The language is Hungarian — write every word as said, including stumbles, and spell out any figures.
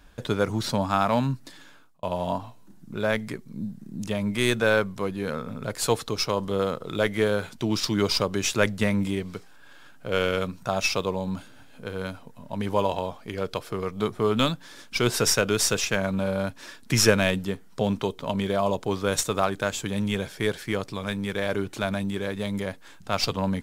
kétezer-huszonhárom a leggyengédebb, vagy legszoftosabb, legtúlsúlyosabb és leggyengébb társadalom, ami valaha élt a Földön, és összeszed összesen tizenegy pontot, amire alapozza ezt az állítást, hogy ennyire férfiatlan, ennyire erőtlen, ennyire gyenge társadalom még